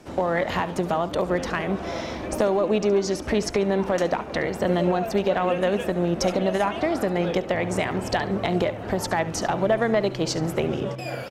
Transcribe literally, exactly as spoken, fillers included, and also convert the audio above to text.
or have developed over time. So what we do is just pre-screen them for the doctors, and then once we get all of those, then we take them to the doctors and they get their exams done and get prescribed uh, whatever medications they need.